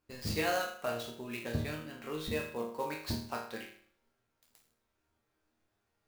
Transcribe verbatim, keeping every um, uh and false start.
licenciada para su publicación en Rusia por Comics Factory.